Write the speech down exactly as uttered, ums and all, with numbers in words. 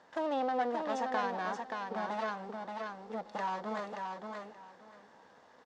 พรุ่งนี้มันวันหยุดราชการนะดูได้ยังดูได้ยังหยุดยาวด้วยยาวด้วย